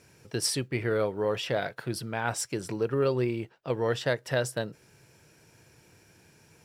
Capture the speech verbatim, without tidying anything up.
the superhero Rorschach, whose mask is literally a Rorschach test, and